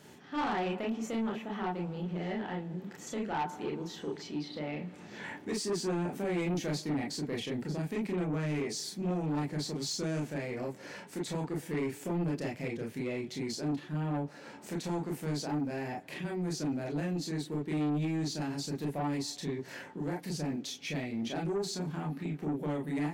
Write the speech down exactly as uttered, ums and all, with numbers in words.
Hi, thank you so much for having me here. I'm so glad to be able to talk to you today. This is a very interesting exhibition because I think in a way it's more like a sort of survey of photography from the decade of the eighties and how photographers and their cameras and their lenses were being used as a device to represent change, and also how people were reacting